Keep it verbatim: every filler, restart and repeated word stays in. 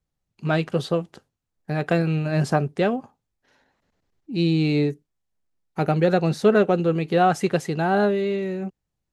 Microsoft acá en, en Santiago y a cambiar la consola cuando me quedaba así casi nada